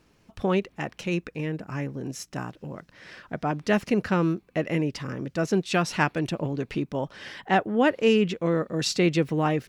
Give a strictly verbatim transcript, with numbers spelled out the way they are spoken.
point at cape and islands dot org. All right, Bob, death can come at any time. It doesn't just happen to older people. At what age or, or stage of life